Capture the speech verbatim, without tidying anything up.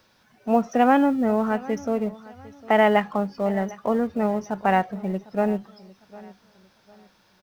mostraban los nuevos accesorios para las consolas o los nuevos aparatos electrónicos.